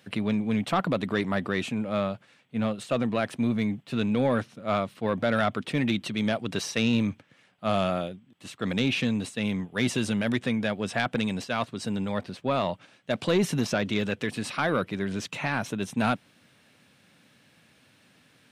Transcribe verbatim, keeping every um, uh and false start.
When when we talk about the Great Migration, uh, you know, Southern blacks moving to the North uh, for a better opportunity to be met with the same uh, discrimination, the same racism, everything that was happening in the South was in the North as well. That plays to this idea that there's this hierarchy, there's this caste, that it's not